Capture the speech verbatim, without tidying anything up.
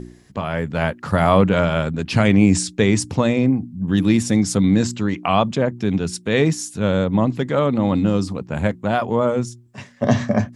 by that crowd. Uh, the Chinese space plane releasing some mystery object into space uh, a month ago. No one knows what the heck that was.